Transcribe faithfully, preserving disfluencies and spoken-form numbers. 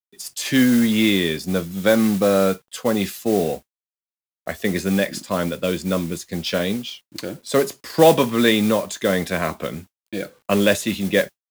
it's two years, November twenty-fourth, I think is the next time that those numbers can change. Okay. So it's probably not going to happen yeah. unless he can get